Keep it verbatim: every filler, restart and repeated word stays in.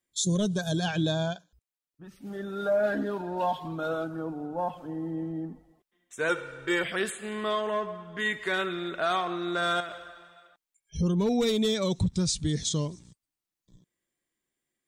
suuradda Al-A'laa. بسم الله الرحمن الرحيم سبح اسم ربك الأعلى حرمو ويني أو كتسبيح صو